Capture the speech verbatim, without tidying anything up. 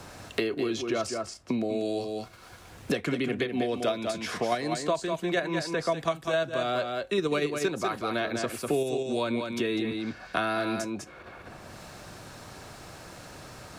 it was, it was just, just more... There could have been a bit more done to try and stop him from getting a stick on puck there, but either way, it's in the back of the net, and it's a four one game, and